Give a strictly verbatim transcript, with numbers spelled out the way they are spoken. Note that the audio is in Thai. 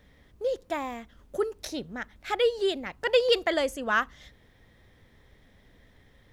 นี่แกคุณขิมอะถ้าได้ยินอะก็ได้ยินไปเลยสิวะ